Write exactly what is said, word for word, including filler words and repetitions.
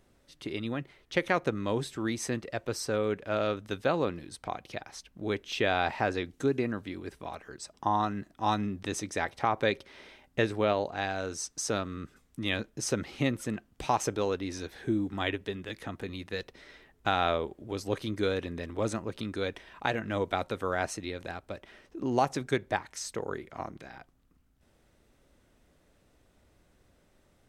to anyone, check out the most recent episode of the Velo News podcast, which uh, has a good interview with Wouters on on this exact topic, as well as some you know some hints and possibilities of who might have been the company that uh, was looking good and then wasn't looking good. I don't know about the veracity of that, but lots of good backstory on that.